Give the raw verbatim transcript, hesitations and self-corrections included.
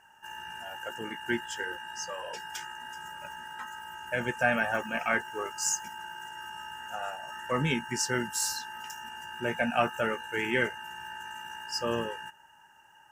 uh, Catholic preacher. So every time I have my artworks, uh, for me it deserves like an altar of prayer. So